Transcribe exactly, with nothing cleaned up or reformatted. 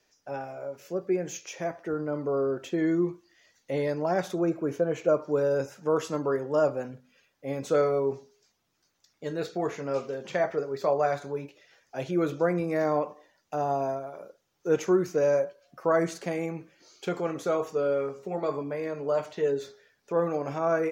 uh, Philippians chapter number two. And last week we finished up with verse number eleven. And so in this portion of the chapter that we saw last week, uh, he was bringing out uh, the truth that Christ came, took on himself the form of a man, left his throne on high,